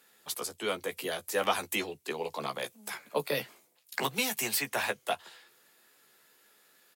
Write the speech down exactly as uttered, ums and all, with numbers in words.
vasta se työntekijä, että siellä vähän tihutti ulkona vettä. Okei. Okay. Mutta mietin sitä, että